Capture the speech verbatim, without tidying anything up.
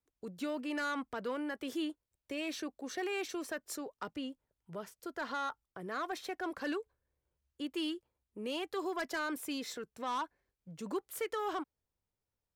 उद्योगिनां पदोन्नतिः तेषु कुशलेषु सत्सु अपि वस्तुतः अनावश्यकं खलु इति नेतुः वचांसि श्रुत्वा जुगुप्सितोऽहम्।